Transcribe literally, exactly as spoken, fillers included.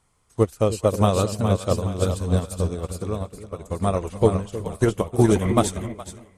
Fuerzas Armadas, más a la enseñanza de Barcelona, para informar a los jóvenes. Por cierto, acuden en masa.